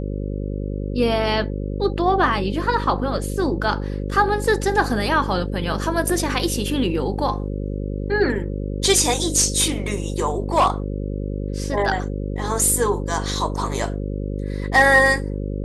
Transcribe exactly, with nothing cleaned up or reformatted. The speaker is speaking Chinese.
也不多吧，也就他的好朋友四五个，他们是真的很要好的朋友，他们之前还一起去旅游过。嗯，之前一起去旅游过。是的、呃、然后四五个好朋友。嗯